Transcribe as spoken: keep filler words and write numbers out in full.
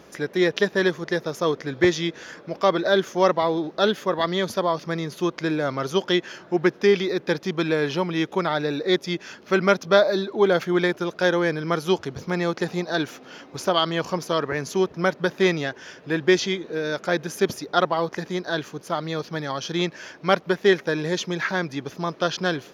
ثلاثة آلاف وثلاثة صوت للباجي مقابل ألف وأربعمائة وسبعة وثمانين صوت للمرزوقي، وبالتالي الترتيب الجملي يكون على الآتي: في المرتبة الأولى في ولاية القيروان المرزوقي ب ثمانية وثلاثين ألف وسبعمائة وخمسة وأربعين صوت، المرتبة الثانية للباشي قايد السبسي أربعة وثلاثين ألف وتسعمائة وثمانية وعشرين، المرتبة الثالثة للهاشمي الحامدي ب ثمانية عشر ألف